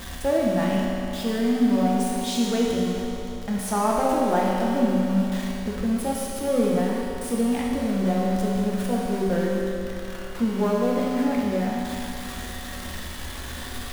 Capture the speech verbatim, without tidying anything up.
Third night, hearing a noise, she wakened, and saw by the light of the moon the Princess Florina sitting at the window with a beautiful bluebird, who warbled in her ear.